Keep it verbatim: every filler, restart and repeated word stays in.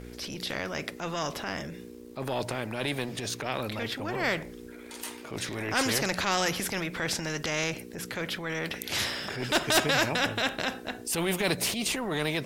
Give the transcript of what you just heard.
teacher, like, of all time. Of all time, not even just Scotland. Coach like Woodard. Coach Woodard. I'm just going to call it. He's going to be person of the day, this Coach Woodard. Could, could happen. So we've got a teacher. We're going to get